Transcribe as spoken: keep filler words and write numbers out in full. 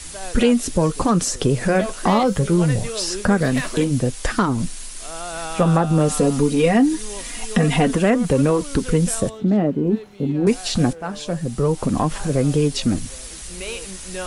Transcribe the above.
Prince Bolkonsky heard all the rumors current in the town from Mademoiselle Bourienne, and had read the note to Princess Mary in which Natasha had broken off her engagement.